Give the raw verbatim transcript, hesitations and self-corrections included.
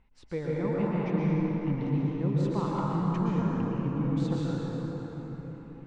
Spare no energy and leave no spot unturned in your search.